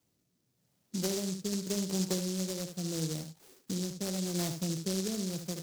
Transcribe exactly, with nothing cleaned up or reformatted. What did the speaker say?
Volen sempre en companyia de la femella, i no solen anar sense ella ni a cercar